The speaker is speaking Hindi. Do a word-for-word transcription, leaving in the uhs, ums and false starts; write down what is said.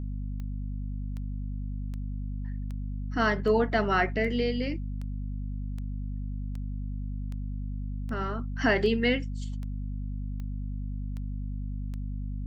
हाँ, दो टमाटर ले ले। हाँ, हरी मिर्च।